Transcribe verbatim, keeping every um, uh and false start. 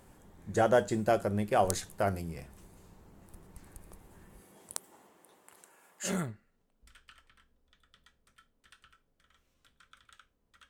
ज़्यादा चिंता करने की आवश्यकता नहीं है।